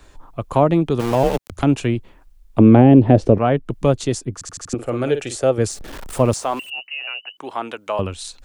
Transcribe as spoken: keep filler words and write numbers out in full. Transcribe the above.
According to the law of the country, a man has the right to purchase exemption from military service for a sum of two hundred dollars.